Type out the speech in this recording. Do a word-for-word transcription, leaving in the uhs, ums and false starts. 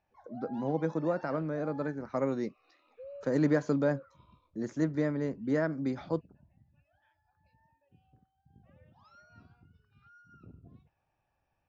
ما هو بياخد وقت عبال ما يقرا درجه الحراره دي. فايه اللي بيحصل بقى؟ السليف بيعمل ايه؟ بيعمل بيحط